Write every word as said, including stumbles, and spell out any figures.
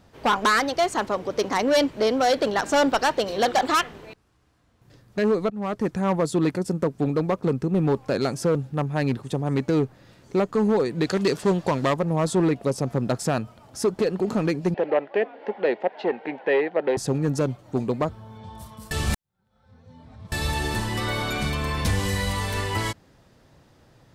quảng bá những cái sản phẩm của tỉnh Thái Nguyên đến với tỉnh Lạng Sơn và các tỉnh lân cận khác. Ngày hội văn hóa thể thao và du lịch các dân tộc vùng Đông Bắc lần thứ mười một tại Lạng Sơn năm hai nghìn không trăm hai mươi tư là cơ hội để các địa phương quảng bá văn hóa du lịch và sản phẩm đặc sản. Sự kiện cũng khẳng định tinh thần đoàn kết, thúc đẩy phát triển kinh tế và đời sống nhân dân vùng Đông Bắc.